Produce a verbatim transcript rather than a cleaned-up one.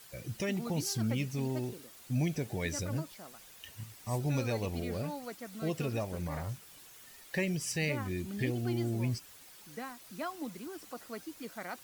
Tenho consumido muita coisa, alguma dela boa, outra dela má. Quem me segue pelo Instagram